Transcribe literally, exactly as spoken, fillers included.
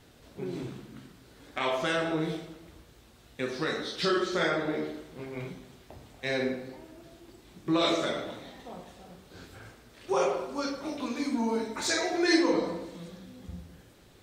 Mm-hmm. Our family and friends, church family, mm-hmm. and blood family. What, what, Uncle Leroy? I said, Uncle Leroy,